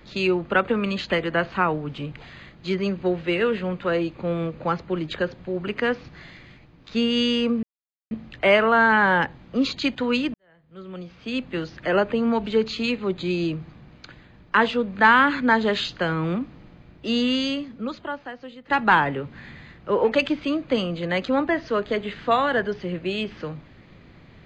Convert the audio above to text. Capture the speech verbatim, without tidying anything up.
que o próprio Ministério da Saúde desenvolveu junto aí com, com as políticas públicas, que ela, instituída nos municípios, ela tem um objetivo de ajudar na gestão e nos processos de trabalho. O, o que que se entende, né? Que uma pessoa que é de fora do serviço,